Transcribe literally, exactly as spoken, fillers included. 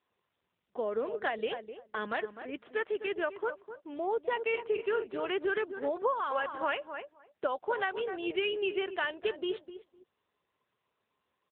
গরমকালে আমার ফ্রিজটা থেকে যখন মৌচাকের থেকেও জোরে জোরে ভোঁ ভোঁ আওয়াজ হয়, তখন আমি নিজেই নিজের কানকে বিষ